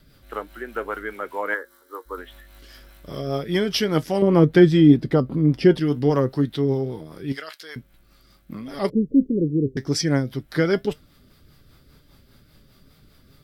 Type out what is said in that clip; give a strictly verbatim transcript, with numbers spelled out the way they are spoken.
трамплин да вървим нагоре за бъдеще. А, иначе на фона на тези така четири отбора, които играхте, ако включим, разбира се, класирането, къде по